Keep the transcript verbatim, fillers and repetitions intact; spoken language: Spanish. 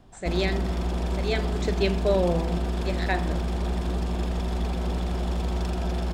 Serían, sería mucho tiempo viajando.